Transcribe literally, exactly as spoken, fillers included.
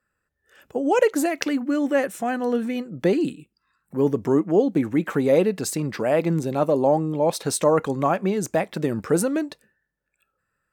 But what exactly will that final event be? Will the Brute Wall be recreated to send dragons and other long-lost historical nightmares back to their imprisonment?